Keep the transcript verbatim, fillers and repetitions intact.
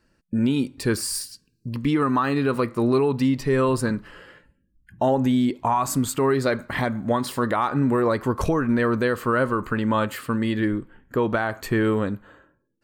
neat to be reminded of like the little details and all the awesome stories I had once forgotten were like recorded and they were there forever pretty much for me to go back to. And